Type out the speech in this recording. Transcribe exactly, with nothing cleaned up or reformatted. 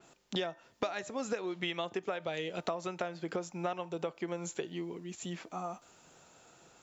Yeah, but I suppose that would be multiplied by a thousand times because none of the documents that you will receive are